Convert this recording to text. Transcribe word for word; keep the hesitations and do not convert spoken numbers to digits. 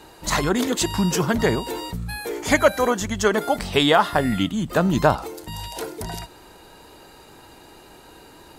자연인 역시 분주한데요. 해가 떨어지기 전에 꼭 해야 할 일이 있답니다.